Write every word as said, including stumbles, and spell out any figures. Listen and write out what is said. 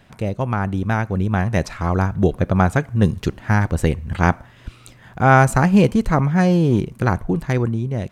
แกก็มาดีมากกว่านี้มาตั้งแต่เช้าละบวกไปประมาณสัก หนึ่งจุดห้าเปอร์เซ็นต์ นะครับสาเหตุที่ทำให้ตลาดหุ้นไทยวันนี้เนี่ย